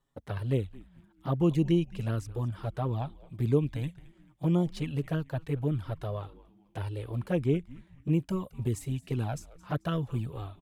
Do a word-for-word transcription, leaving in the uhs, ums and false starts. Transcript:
ᱛᱟᱦᱞᱮ ᱟᱵᱚ ᱡᱩᱫᱤ ᱠᱮᱞᱟᱥ ᱵᱚᱱ ᱦᱟᱛᱟᱣᱟ ᱵᱤᱞᱚᱢ ᱛᱮ, ᱚᱱᱟ ᱪᱮᱫ ᱞᱮᱠᱟ ᱠᱟᱛᱮ ᱵᱚᱱ ᱦᱟᱛᱟᱣᱟ? ᱛᱟᱦᱞᱮ ᱚᱱᱠᱟᱜᱮ ᱱᱤᱛᱚᱜ ᱵᱮᱥᱤ ᱠᱮᱞᱟᱥ ᱦᱟᱛᱟᱣ ᱦᱩᱭᱩᱜᱼᱟ᱾